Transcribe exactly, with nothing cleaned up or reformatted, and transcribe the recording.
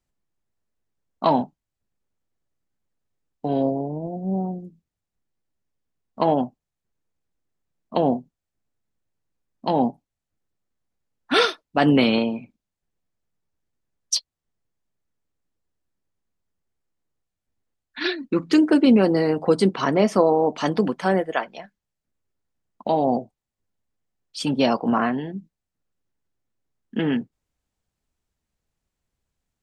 어, 어, 어, 어, 어, 맞네. 육 등급이면은 거진 반에서 반도 못하는 애들 아니야? 어, 신기하구만. 응,